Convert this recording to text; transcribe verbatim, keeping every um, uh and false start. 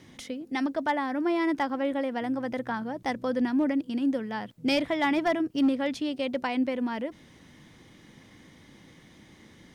நமக்கு பல அருமையான தகவல்களை வழங்குவதற்காக தற்போது நம்முடன் இணைந்துள்ளார். நேயர்கள் அனைவரும் இந்நிகழ்ச்சியை கேட்டு பயன்பெறுமாறு